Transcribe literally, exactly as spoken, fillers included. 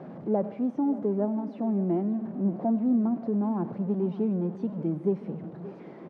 La puissance des inventions humaines nous conduit maintenant à privilégier une éthique des effets.